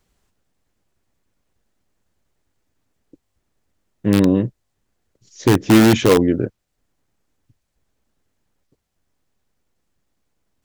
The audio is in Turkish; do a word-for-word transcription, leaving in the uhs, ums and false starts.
Hı. T V Show gibi.